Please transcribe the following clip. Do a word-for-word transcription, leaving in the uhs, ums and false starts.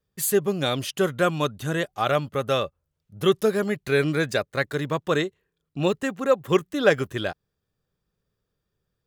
Paris ଏବଂ Amsterdam ମଧ୍ୟରେ ଆରାମପ୍ରଦ, ଦ୍ରୁତଗାମୀ ଟ୍ରେନ୍‌ରେ ଯାତ୍ରା କରିବା ପରେ ମୋତେ ପୂରା ଫୁର୍ତ୍ତି ଲାଗୁଥିଲା।